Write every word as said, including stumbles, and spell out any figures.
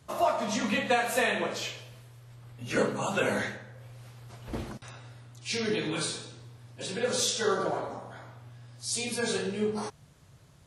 How the fuck did you get that sandwich? Your mother. Julian, listen. There's a bit of a stir going on. Seems there's a new